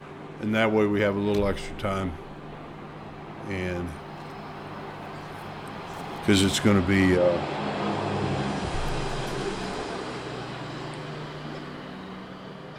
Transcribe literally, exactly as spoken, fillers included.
And that way we have a little extra time. And because it's going to be uh,